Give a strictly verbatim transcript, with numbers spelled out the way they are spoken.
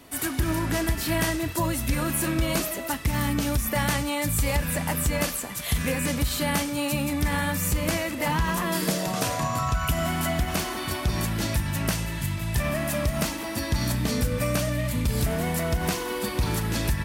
Друг друга ночами пусть бьются вместе, пока не устанет сердце от сердца, без обещаний навсегда.